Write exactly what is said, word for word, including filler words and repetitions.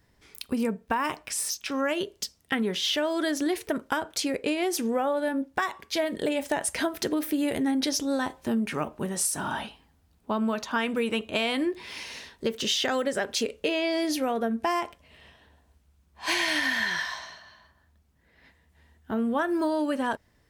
With your back straight and your shoulders, lift them up to your ears, roll them back gently if that's comfortable for you, and then just let them drop with a sigh. One more time, breathing in, lift your shoulders up to your ears, roll them back. And one more without.